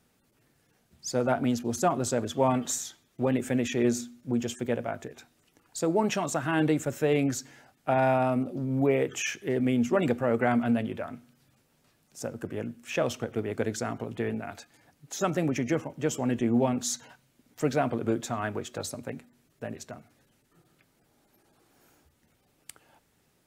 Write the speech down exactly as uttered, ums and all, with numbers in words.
So that means we'll start the service once. When it finishes, we just forget about it. So one shots are handy for things um, which it means running a program and then you're done. So it could be a shell script would be a good example of doing that. Something which you just, just want to do once, for example, at boot time, which does something, then it's done.